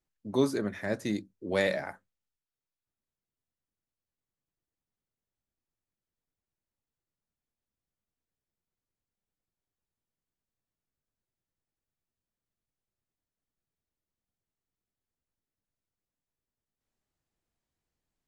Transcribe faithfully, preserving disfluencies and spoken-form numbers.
جزء من حياتي واقع.